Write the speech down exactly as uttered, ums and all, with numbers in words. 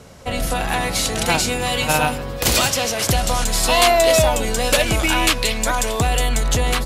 Ready for action, think she ready for. Watch as I step on the scene. This how we live, no acting, not a wet in the dreams.